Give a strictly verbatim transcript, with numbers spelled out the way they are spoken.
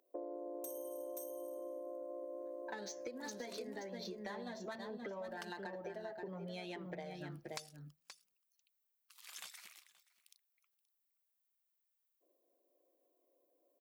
Els temes d'agenda digital es van incloure en la cartera d'Economia i Empresa.